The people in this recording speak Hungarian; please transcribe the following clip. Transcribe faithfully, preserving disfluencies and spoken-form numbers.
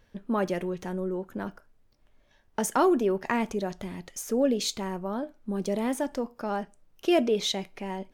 magyarul tanulóknak. Az audiók átiratát szólistával, magyarázatokkal, kérdésekkel